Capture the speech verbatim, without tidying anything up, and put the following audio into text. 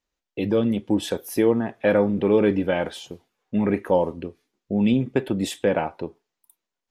Ed ogni pulsazione era un dolore diverso, un ricordo, un impeto disperato.